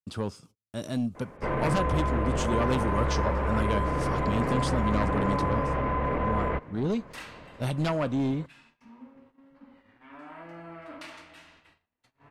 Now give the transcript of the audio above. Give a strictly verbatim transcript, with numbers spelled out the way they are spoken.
twelfth. And, and but I've had people literally, I leave a workshop and they go, fuck man, thanks for letting me know I've got a mental health. I'm like, really? They had no idea.